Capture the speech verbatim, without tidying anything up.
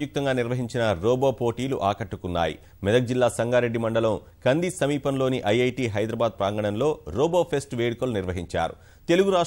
యుక్తంగా నిర్వహించిన రోబో పోటీలు ఆకట్టుకున్నాయి. మెదక్ జిల్లా సంగారెడ్డి మండలం కంది సమీపంలోని ఐఐటి హైదరాబాద్ ప్రాంగణంలో రోబో ఫెస్ట్ వేడుకలు నిర్వహించారు. తెలుగు